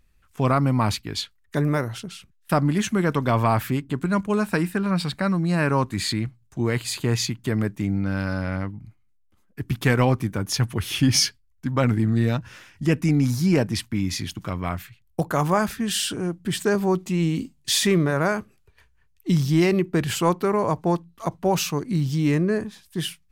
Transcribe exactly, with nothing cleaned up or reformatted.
φοράμε μάσκες. Καλημέρα σας. Θα μιλήσουμε για τον Καβάφη και πριν απ' όλα θα ήθελα να σας κάνω μια ερώτηση που έχει σχέση και με την ε, επικαιρότητα της εποχής, την πανδημία, για την υγεία της ποίησης του Καβάφη. Ο Καβάφης πιστεύω ότι σήμερα υγιένει περισσότερο από, από όσο υγιένε στις